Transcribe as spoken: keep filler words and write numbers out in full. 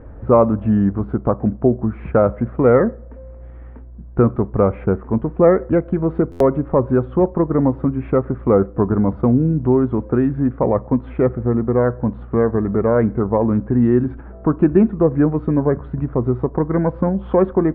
de você estar tá com pouco chaff e flare, tanto para chaff quanto flare, e aqui você pode fazer a sua programação de chaff e flare, programação um, dois ou três, e falar quantos chaff vai liberar, quantos flare vai liberar, intervalo entre eles, porque dentro do avião você não vai conseguir fazer essa programação, só escolher